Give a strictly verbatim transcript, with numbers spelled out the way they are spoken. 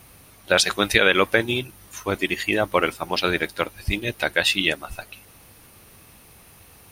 La secuencia del opening fue dirigida por el famoso director de cine Takashi Yamazaki.